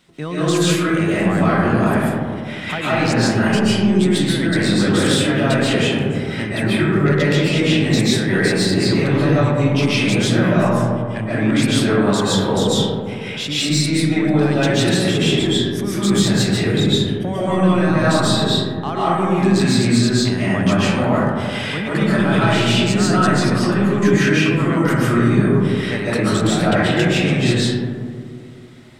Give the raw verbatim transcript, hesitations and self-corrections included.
Illness-free and vibrant life. Heidi's nineteen years experience as a registered dietitian, and through her education and experience is able to help people change their health and reach their wellness goals. She sees people with digestive issues, food sensitivities, hormone imbalances, autoimmune diseases, and much more. When you come to Heidi, she designs a clinical nutrition program for you that includes dietary changes,